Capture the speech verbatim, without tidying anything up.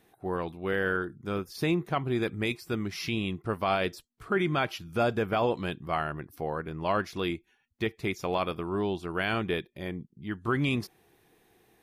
world where the same company that makes the machine provides pretty much the development environment for it and largely dictates a lot of the rules around it. And you're bringing